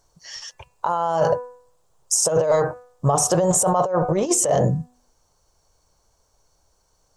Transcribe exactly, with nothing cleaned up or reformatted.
Uh, so there must have been some other reason.